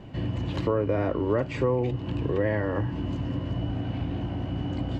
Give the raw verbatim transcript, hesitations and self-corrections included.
for that retro rare.